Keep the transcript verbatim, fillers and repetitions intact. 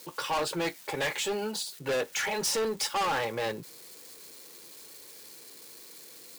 cosmic connections that transcend time and